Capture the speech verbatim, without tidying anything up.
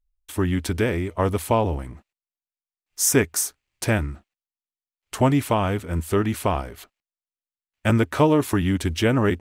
for you today are the following: six, ten, twenty-five and thirty-five. And the color for you to generate